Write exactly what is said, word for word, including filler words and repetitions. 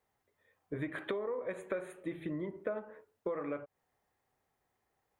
Viktoro estas difinita por la